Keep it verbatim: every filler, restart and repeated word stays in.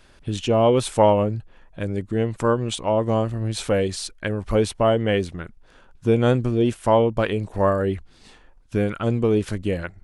His jaw was fallen, and the grim firmness all gone from his face, and replaced by amazement, then unbelief followed by inquiry, then unbelief again.